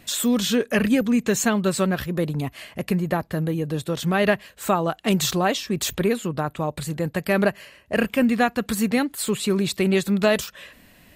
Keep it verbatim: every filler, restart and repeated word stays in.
Surge a reabilitação da zona ribeirinha. A candidata Maia das Dores Meira fala em desleixo e desprezo da atual Presidente da Câmara. A recandidata Presidente, socialista Inês de Medeiros,